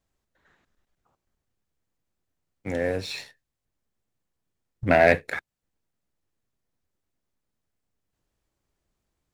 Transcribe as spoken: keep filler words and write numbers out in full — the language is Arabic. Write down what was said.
ماشي. معاك.